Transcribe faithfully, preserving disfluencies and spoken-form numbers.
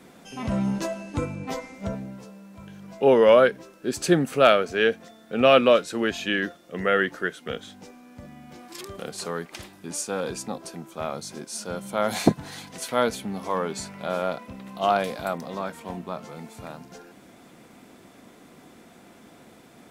Alright, it's Tim Flowers here, and I'd like to wish you a Merry Christmas. No, sorry, it's uh, it's not Tim Flowers, it's uh, Farris, it's Farris from the Horrors. Uh, I am a lifelong Blackburn fan.